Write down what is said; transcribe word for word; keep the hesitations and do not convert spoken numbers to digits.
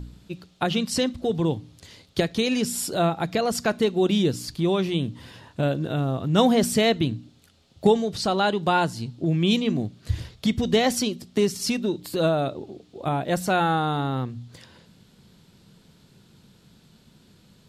A gente sempre cobrou que aqueles, uh, aquelas categorias que hoje uh, uh, não recebem como salário base o mínimo, que pudessem ter sido uh, uh, essa...